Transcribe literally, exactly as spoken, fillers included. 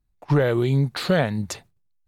growing trend.